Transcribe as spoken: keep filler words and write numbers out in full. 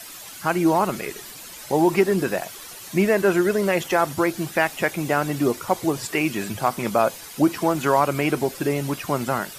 How do you automate it? Well, we'll get into that. Meevand does a really nice job breaking fact-checking down into a couple of stages and talking about which ones are automatable today and which ones aren't.